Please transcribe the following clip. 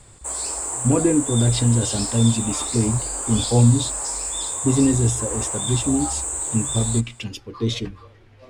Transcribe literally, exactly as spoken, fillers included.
Modern productions are sometimes displayed in homes, business establishments, and public transportation.